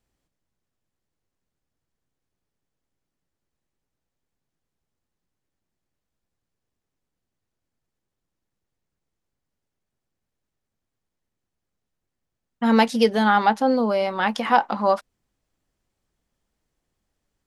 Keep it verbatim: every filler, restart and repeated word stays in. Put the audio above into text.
فهماكي جدا عامة، ومعاكي حق. هو